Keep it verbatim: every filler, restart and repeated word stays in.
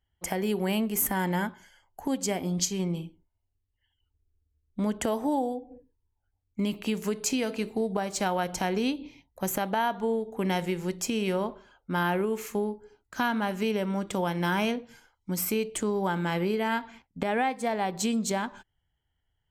watalii wengi sana kuja nchini. Mto huu ni kivutio kikubwa cha watalii kwa sababu kuna vivutio maarufu kama vile mto wa Nile, msitu wa Marira, daraja la Jinja